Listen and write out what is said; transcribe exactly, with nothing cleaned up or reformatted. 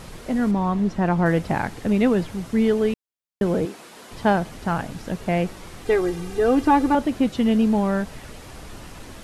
and her mom who's had a heart attack. I mean, it was really, really tough times, okay? There was no talk about the kitchen anymore.